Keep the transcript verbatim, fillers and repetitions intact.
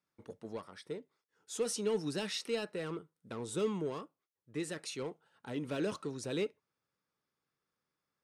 pour pouvoir acheter, soit sinon vous achetez à terme, dans un mois, des actions à une valeur que vous allez